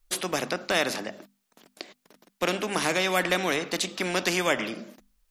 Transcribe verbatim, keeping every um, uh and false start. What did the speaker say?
वस्तू भारतात तयार झाल्या. परंतु महागाई वाढल्यामुळे त्याची किंमतही वाढली.